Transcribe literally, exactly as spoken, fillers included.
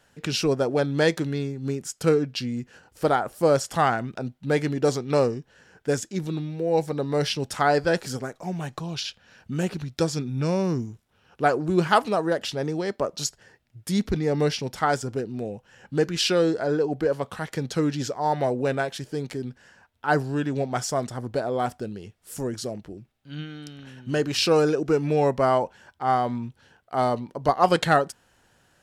making sure that when Megumi meets Toji for that first time and Megumi doesn't know, there's even more of an emotional tie there because it's like, oh my gosh, Megumi doesn't know. Like, we were having that reaction anyway, but just deepen the emotional ties a bit more. Maybe show a little bit of a crack in Toji's armor when actually thinking, I really want my son to have a better life than me, for example. Mm. Maybe show a little bit more about um um about other characters